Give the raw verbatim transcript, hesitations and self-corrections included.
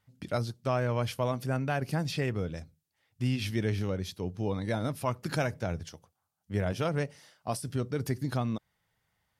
birazcık daha yavaş falan filan derken şey böyle değiş virajı var işte o bu ona gelmeden farklı karakterde çok viraj var ve aslında pilotları teknik anlamda